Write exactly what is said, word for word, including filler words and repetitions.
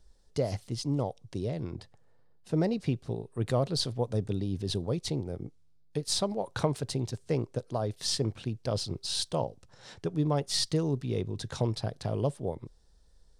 death is not the end. For many people, regardless of what they believe is awaiting them, it's somewhat comforting to think that life simply doesn't stop, that we might still be able to contact our loved one.